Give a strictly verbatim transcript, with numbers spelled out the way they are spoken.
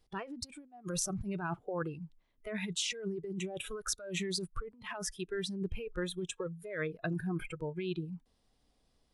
Diva did remember something about hoarding. There had surely been dreadful exposures of prudent housekeepers in the papers which were very uncomfortable reading.